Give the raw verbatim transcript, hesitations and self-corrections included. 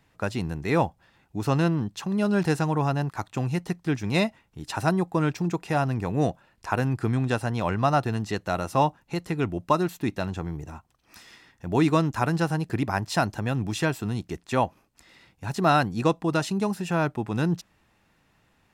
가지 있는데요. 우선은 청년을 대상으로 하는 각종 혜택들 중에 이 자산 요건을 충족해야 하는 경우 다른 금융자산이 얼마나 되는지에 따라서 혜택을 못 받을 수도 있다는 점입니다. 뭐 이건 다른 자산이 그리 많지 않다면 무시할 수는 있겠죠. 하지만 이것보다 신경 쓰셔야 할 부분은